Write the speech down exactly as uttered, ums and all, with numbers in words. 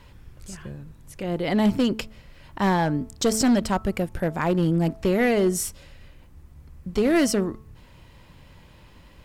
That's yeah, good. It's good. And I think um, just on the topic of providing, like there is, there is a,